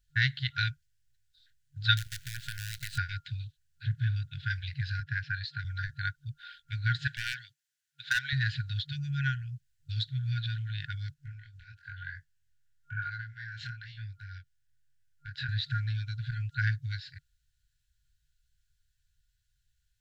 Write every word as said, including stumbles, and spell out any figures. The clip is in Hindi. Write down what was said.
है कि आप जब अपने फैमिली के साथ हो, घर पे हो, तो फैमिली के साथ ऐसा रिश्ता बना के रखो। और घर से बाहर हो तो फैमिली जैसे दोस्तों को बना लो। दोस्त भी बहुत जरूरी है। अब आप बात कर रहे हैं, अगर हमें ऐसा नहीं होता, अच्छा रिश्ता नहीं होता, तो फिर हम काहे को ऐसे